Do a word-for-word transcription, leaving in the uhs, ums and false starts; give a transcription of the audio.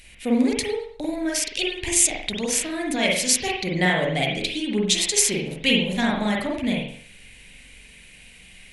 From little, almost imperceptible signs I have suspected now and then that he would just as soon have been without my company.